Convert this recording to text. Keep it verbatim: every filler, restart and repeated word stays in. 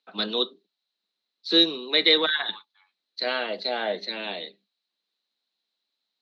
มนุษย์ ซึ่งไม่ได้ว่า ใช่ ๆ ๆ